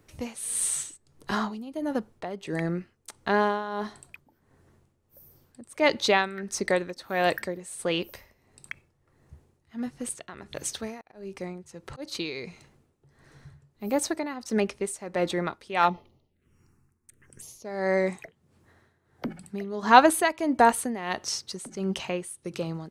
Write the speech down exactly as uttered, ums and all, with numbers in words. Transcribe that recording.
this... Oh, we need another bedroom. Uh, let's get Gem to go to the toilet, go to sleep. Amethyst, Amethyst, where are we going to put you? I guess we're going to have to make this her bedroom up here. So, I mean, we'll have a second bassinet just in case the game wants